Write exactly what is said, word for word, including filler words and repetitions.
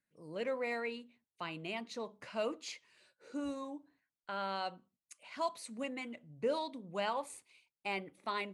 literary, financial coach who uh, helps women build wealth and find